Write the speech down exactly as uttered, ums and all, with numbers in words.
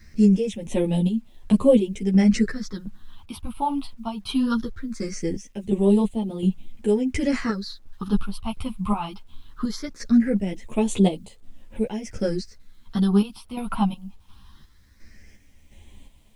The engagement ceremony, according to the Manchu custom, is performed by two of the princesses of the royal family going to the house of the prospective bride, who sits on her bed cross-legged, her eyes closed, and awaits their coming.